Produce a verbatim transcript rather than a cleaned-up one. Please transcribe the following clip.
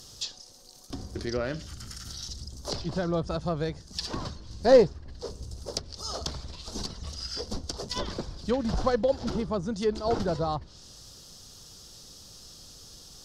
Jeg picker aim. E-Time läuft einfach weg. Hey! Jo, die zwei Bombenkäfer sind hier hinten auch wieder da.